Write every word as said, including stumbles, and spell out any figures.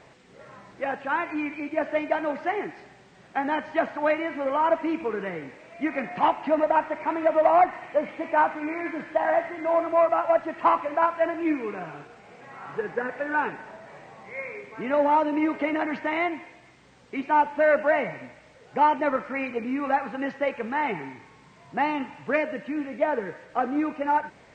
Yeah, that's right. He, he just ain't got no sense. And that's just the way it is with a lot of people today. You can talk to them about the coming of the Lord. They stick out their ears and stare at you, know no more about what you're talking about than a mule does. That's exactly right. You know why the mule can't understand? He's not thoroughbred. God never created a mule. That was a mistake of man. Man bred the two together. A mule cannot